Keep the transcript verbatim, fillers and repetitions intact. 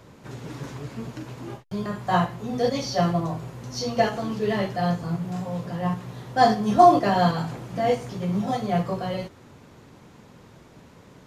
になったインドネシアのシンガーソングライターさんの方から、まあ、日本が大好きで日本に憧れて。